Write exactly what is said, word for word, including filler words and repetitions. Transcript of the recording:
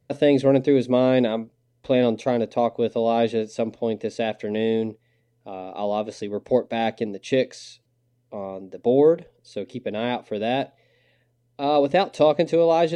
things running through his mind. I'm planning on trying to talk with Elijah at some point this afternoon. Uh, I'll obviously report back in the chicks on the board, so keep an eye out for that. Uh, without talking to Elijah